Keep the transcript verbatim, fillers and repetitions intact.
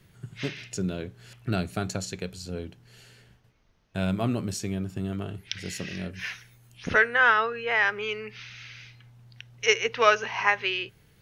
to know. No, fantastic episode. Um, I'm not missing anything, am I? Is there something I've... For now, yeah. I mean, it, it was heavy.